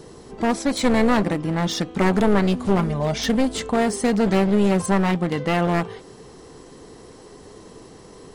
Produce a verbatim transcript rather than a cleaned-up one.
Posvećena je nagradi našeg programa Nikola Milošević, koja se dodeljuje za najbolje delo